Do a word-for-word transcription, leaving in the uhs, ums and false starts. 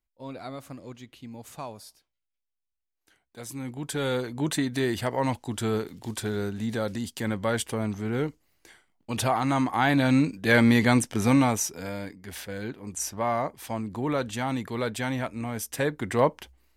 und einmal von O G Kimo Faust. Das ist eine gute, gute Idee. Ich habe auch noch gute, gute Lieder, die ich gerne beisteuern würde. Unter anderem einen, der mir ganz besonders äh, gefällt, und zwar von Gola Gianni. Gola Gianni hat ein neues Tape gedroppt